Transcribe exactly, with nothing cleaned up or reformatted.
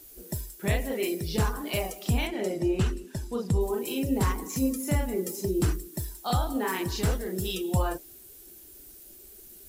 President John F. Kennedy was born in nineteen seventeen. Of nine children, he was